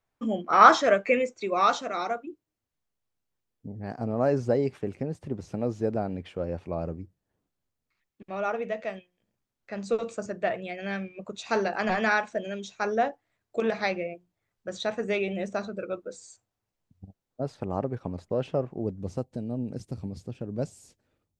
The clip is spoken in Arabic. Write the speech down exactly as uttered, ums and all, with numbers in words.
هم عشرة كيمستري وعشرة عربي. يعني انا ناقص زيك في الكيمستري، بس ناقص زياده عنك شويه في العربي. ما هو العربي ده كان كان صدفة صدقني، يعني انا ما كنتش حلة، انا انا عارفة ان انا مش حلة كل حاجة يعني، بس مش عارفة ازاي نقصت عشر درجات بس. بس في العربي خمستاشر، واتبسطت ان انا نقصت خمستاشر بس.